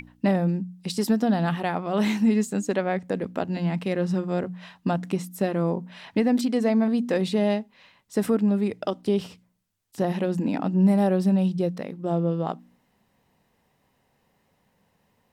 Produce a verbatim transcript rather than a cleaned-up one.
Nevím, ještě jsme to nenahrávali, takže jsem se dala, jak to dopadne, nějaký rozhovor matky s dcerou. Mně tam přijde zajímavý to, že se furt mluví o těch, co je hrozný, o nenarozených dětech, bla, bla, bla.